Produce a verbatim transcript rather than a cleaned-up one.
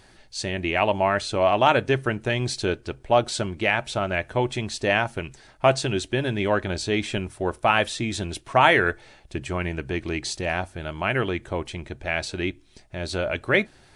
Sandy Alomar. So a lot of different things to, to plug some gaps on that coaching staff. And Hudson, who's been in the organization for five seasons prior to joining the big league staff in a minor league coaching capacity, has a, a great